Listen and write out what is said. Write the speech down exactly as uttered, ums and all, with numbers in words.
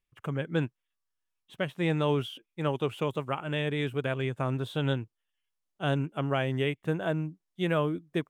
commitment, especially in those, you know, those sort of ratting areas with Elliot Anderson and and and Ryan Yates, and and you know, they've